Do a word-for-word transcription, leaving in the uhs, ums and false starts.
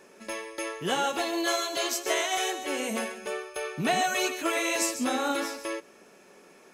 Love and understanding. Merry Christmas.